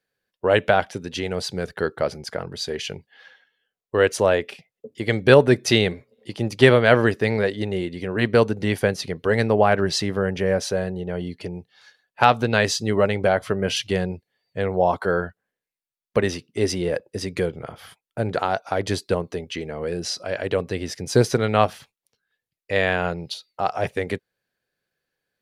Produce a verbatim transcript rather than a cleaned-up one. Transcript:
right back to the Geno Smith, Kirk Cousins conversation, where it's like, you can build the team. You can give them everything that you need. You can rebuild the defense. You can bring in the wide receiver in J S N. You know, you can have the nice new running back from Michigan and Walker, but is he, is he it? Is he good enough? And I, I just don't think Geno is. I, I don't think he's consistent enough. And I, I think it,